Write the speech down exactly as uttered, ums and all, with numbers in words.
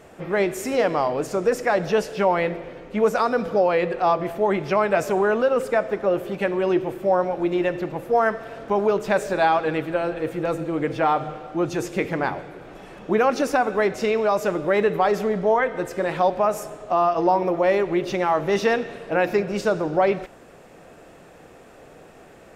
Great C M O. So this guy just joined. He was unemployed uh, before he joined us, so we're a little skeptical if he can really perform what we need him to perform, but we'll test it out, and if he, does, if he doesn't do a good job, we'll just kick him out. We don't just have a great team, we also have a great advisory board that's going to help us uh, along the way reaching our vision, and I think these are the right